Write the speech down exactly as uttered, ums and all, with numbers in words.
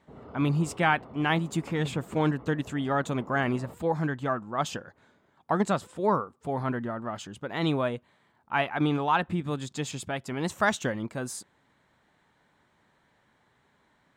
I mean, he's got ninety-two carries for four hundred thirty-three yards on the ground. He's a four hundred-yard rusher. Arkansas has four four hundred-yard rushers. But anyway, I, I mean, a lot of people just disrespect him, and it's frustrating because